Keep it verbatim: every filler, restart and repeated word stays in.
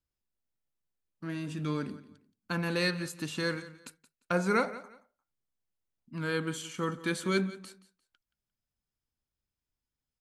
ماشي دوري. انا لابس تيشيرت ازرق، لابس شورت اسود.